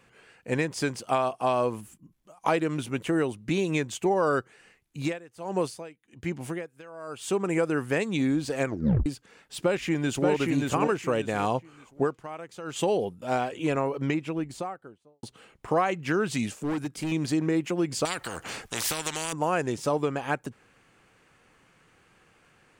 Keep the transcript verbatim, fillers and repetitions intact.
an instance uh, of items, materials being in store, yet it's almost like people forget there are so many other venues, and especially in this especially world of in e-commerce right now, where products are sold. Uh, you know, Major League Soccer sells pride jerseys for the teams in Major League Soccer. They sell them online. They sell them at the